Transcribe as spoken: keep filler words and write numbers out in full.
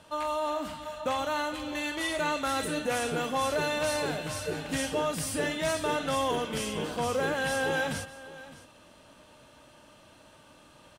دارم میمیرم از دل خوره که قصه منو میخوره